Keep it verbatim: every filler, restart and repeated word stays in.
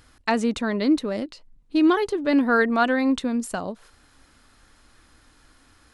As he turned into it, he might have been heard muttering to himself,